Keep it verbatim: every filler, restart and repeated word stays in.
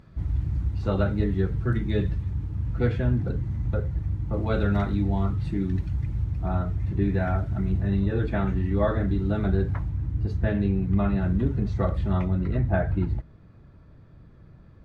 So that gives you a pretty good cushion, but but but whether or not you want to uh, to do that, I mean, and the other challenge is you are going to be limited to spending money on new construction on when the impact fees